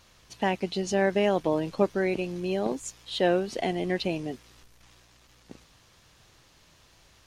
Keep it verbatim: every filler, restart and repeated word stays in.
Packages are available, incorporating meals, shows, and entertainment.